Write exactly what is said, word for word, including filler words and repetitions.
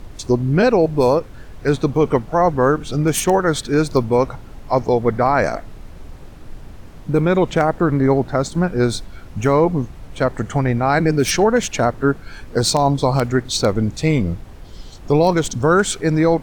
The middle book is the book of Proverbs, and the shortest is the book of Obadiah. The middle chapter in the Old Testament is Job, chapter twenty-nine, and the shortest chapter is Psalms one hundred seventeen. The longest verse in the Old